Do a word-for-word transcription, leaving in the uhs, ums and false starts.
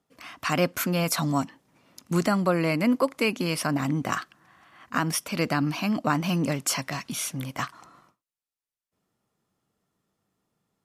발해풍의 정원, 무당벌레는 꼭대기에서 난다. 암스테르담행 완행 열차가 있습니다.